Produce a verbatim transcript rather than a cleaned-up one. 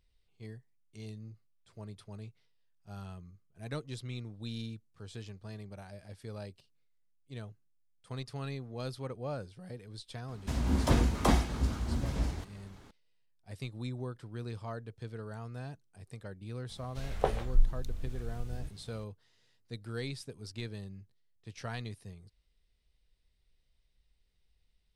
here in twenty twenty. Um, and I don't just mean we precision planning, but I, I feel like, you know, twenty twenty was what it was, right? It was challenging. And I think we worked really hard to pivot around that. I think our dealers saw that. They worked hard to pivot around that. And so the grace that was given to try new things,